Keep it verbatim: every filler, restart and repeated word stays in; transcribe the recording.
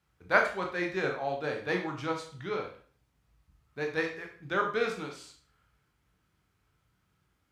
That's what they did all day. They were just good. They, they, their business